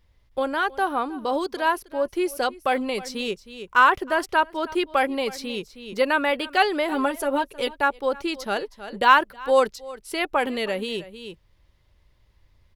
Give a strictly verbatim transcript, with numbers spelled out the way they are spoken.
ओना तँ हम बहुत रास पोथीसब पढ़ने छी, आठ दस टा पोथी पढ़ने छी जेना मेडिकलमे हमरसभक एकटा पोथी छल डार्क पोर्च से पढ़ने रही।